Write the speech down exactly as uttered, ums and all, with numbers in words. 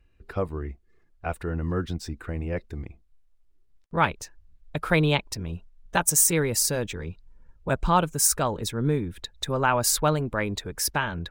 recovery after an emergency craniectomy. Right. A craniectomy. That's a serious surgery, where part of the skull is removed to allow a swelling brain to expand